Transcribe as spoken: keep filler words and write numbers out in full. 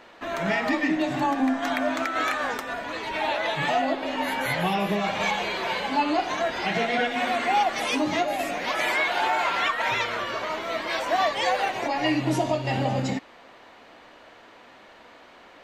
mais Didi def noonu maa ko lan la ata ñu dem lu xew waa léegi ku sa xol def loxo ci